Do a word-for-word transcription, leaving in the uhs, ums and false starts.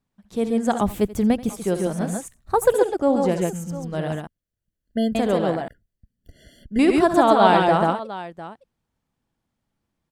kendinizi affettirmek istiyorsanız hazırlıklı olacaksınız bunlara. Mental olarak. Büyük hatalarda